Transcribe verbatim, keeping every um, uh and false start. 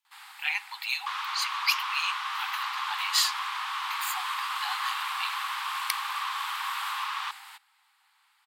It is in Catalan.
Per aquest motiu s'hi construí un arc de camarers que fou intentat fer